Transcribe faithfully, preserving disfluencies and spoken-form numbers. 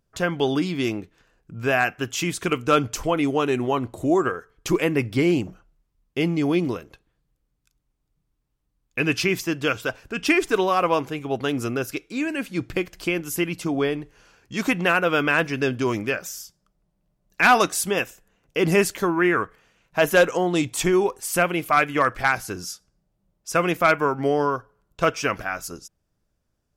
him believing that the Chiefs could have done twenty-one in one quarter to end a game in New England. And the Chiefs did just that. The Chiefs did a lot of unthinkable things in this game. Even if you picked Kansas City to win, you could not have imagined them doing this. Alex Smith, in his career, has had only two seventy-five-yard passes. seventy-five or more touchdown passes.